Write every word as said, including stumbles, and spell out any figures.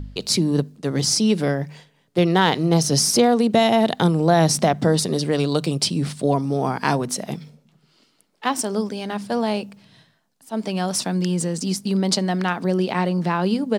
to the, the receiver, they're not necessarily bad unless that person is really looking to you for more, I would say. Absolutely. And I feel like something else from these is you, you mentioned them not really adding value, but